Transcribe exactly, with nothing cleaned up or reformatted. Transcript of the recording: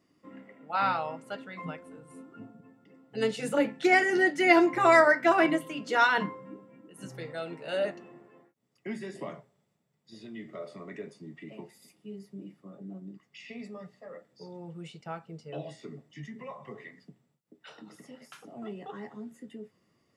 Wow, such reflexes. And then she's like, get in the damn car, we're going to see John. This is for your own good. Who's this one? This is a new person, I'm against new people. Excuse me for a moment. She's my therapist. Oh, who's she talking to? Awesome. Did you block bookings? I'm so sorry, I answered your